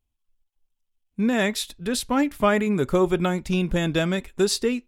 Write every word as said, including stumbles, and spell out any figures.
Next, despite fighting the COVID nineteen pandemic, the state